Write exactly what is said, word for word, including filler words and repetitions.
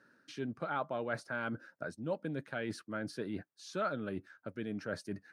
put out by West Ham. That has not been the case. Man City certainly have been interested.